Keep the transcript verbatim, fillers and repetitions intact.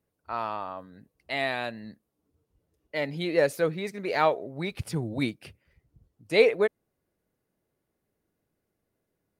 Um, and and he yeah, so he's gonna be out week to week. Date